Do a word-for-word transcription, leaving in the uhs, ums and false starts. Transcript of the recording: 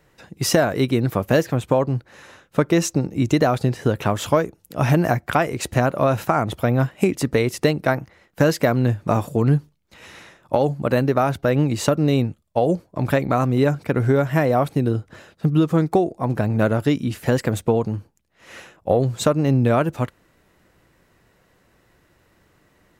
især ikke inden for faldskærmssporten, for gæsten i dette afsnit hedder Claus Røg, og han er grej-ekspert og erfaren springer helt tilbage til dengang faldskærmene var runde. Og hvordan det var at springe i sådan en, og omkring meget mere, kan du høre her i afsnittet, som byder på en god omgang nørderi i faldskærmssporten. Og sådan en nørdepodcast